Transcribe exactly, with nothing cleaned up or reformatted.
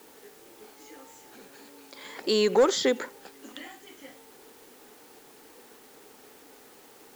и егор шип